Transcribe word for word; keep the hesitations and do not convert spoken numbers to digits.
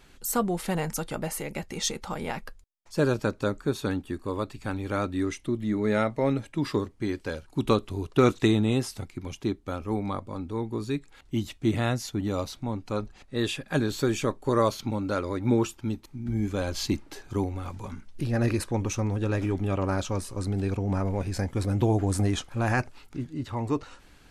Szabó Ferenc atya beszélgetését hallják. Szeretettel köszöntjük a Vatikáni Rádió stúdiójában Tusor Péter kutató történészt, aki most éppen Rómában dolgozik, így pihensz, ugye azt mondtad, és először is akkor azt mondd el, hogy most mit művelsz itt Rómában. Igen, egész pontosan, hogy a legjobb nyaralás az, az mindig Rómában van, hiszen közben dolgozni is lehet, így, így hangzott.